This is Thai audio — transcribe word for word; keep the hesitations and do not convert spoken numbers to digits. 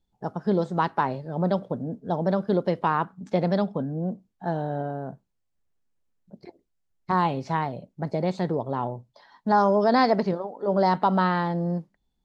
เราก็ขึ้นรถบัสไปเราก็ไม่ต้องขนเราก็ไม่ต้องขึ้นรถไฟฟ้าจะได้ไม่ต้องขนเอ่อใช่ใช่มันจะได้สะดวกเราเราก็น่าจะไปถึงโรงโรงแรมประมาณ